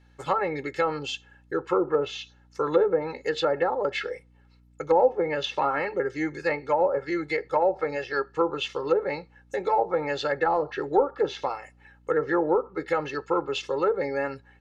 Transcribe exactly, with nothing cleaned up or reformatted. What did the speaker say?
If hunting becomes your purpose for living, it's idolatry. Golfing is fine, but if you think golf, if you get golfing as your purpose for living, then golfing is idolatry. Work is fine, but if your work becomes your purpose for living, then